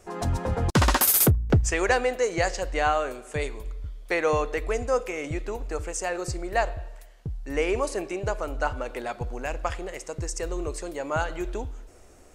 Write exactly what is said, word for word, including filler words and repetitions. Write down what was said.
Seguramente ya has chateado en Facebook, pero te cuento que YouTube te ofrece algo similar. Leímos en Tinta Fantasma que la popular página está testeando una opción llamada YouTube